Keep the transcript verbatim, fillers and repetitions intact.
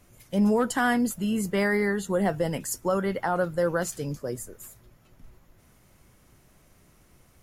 In war times, these barriers would have been exploded out of their resting places.